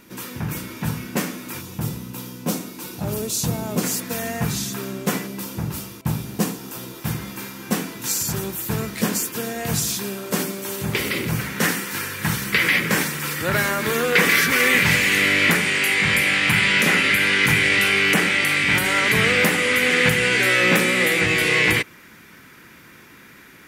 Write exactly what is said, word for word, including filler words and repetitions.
I wish I was special, so fucking special, but I'm a creep.